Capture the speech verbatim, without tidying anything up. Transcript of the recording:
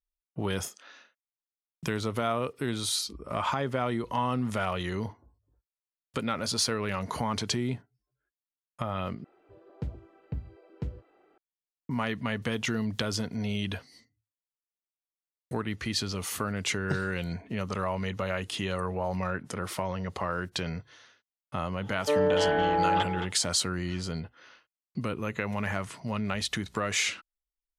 with there's a val- there's a high value on value, but not necessarily on quantity. Um, my my bedroom doesn't need forty pieces of furniture and, you know, that are all made by IKEA or Walmart that are falling apart. And uh, my bathroom doesn't need nine hundred accessories. And, but like, I want to have one nice toothbrush